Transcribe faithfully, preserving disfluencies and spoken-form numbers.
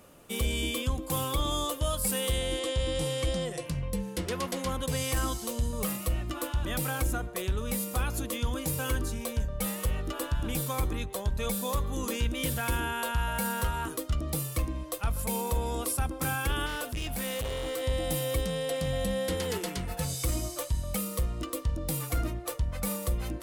Com você eu vou voando bem alto, me abraça pelo espaço de um instante, me cobre com teu corpo e me dá a força pra viver.